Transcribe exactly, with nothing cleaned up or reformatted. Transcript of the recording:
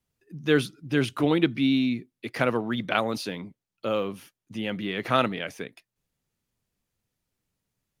there's there's going to be a kind of a rebalancing of the N B A economy, I think.